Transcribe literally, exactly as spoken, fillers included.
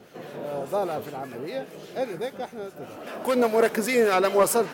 ضالع في العمليه هذه ذاك احنا كنا مركزين على مواصله